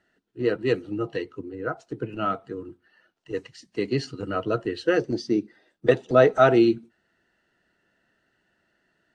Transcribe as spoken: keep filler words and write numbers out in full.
vien, viena noteikumi ir apstiprināti un tie tiks, tiek izsludināti Latvijas vēstnesī, bet lai arī